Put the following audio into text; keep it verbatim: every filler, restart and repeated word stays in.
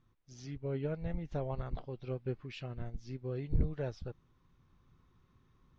زیبایان نمی توانند خود را بپوشانند. زیبایی نور است و